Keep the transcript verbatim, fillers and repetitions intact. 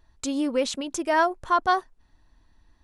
Do you wish me to go, Papa?